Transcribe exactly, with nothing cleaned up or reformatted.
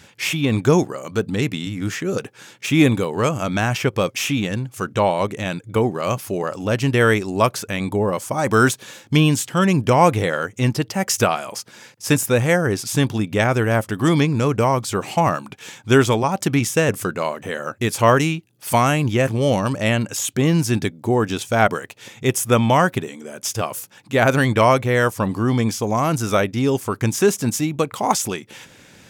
Shein Gora, but maybe you should. Shein Gora, a mashup of Shein for dog and Gora for legendary Lux Angora fibers, means turning dog hair into textiles. Since the hair is simply gathered after grooming, no dogs are harmed. There's a lot to be said for dog hair. It's hardy, fine yet warm, and spins into gorgeous fabric. It's the marketing that's tough. Gathering dog hair from grooming salons is ideal for consistency but costly.